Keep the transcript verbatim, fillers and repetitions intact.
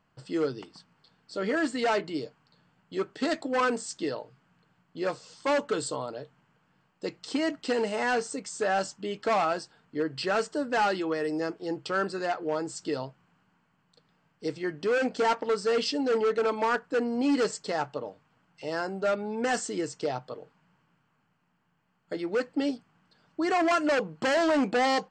a few of these. So here's the idea. You pick one skill. You focus on it. The kid can have success because you're just evaluating them in terms of that one skill. If you're doing capitalization, then you're going to mark the neatest capital and the messiest capital. Are you with me? We don't want no bowling ball